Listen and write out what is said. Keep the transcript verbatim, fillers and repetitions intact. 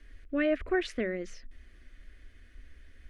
Why, of course there is.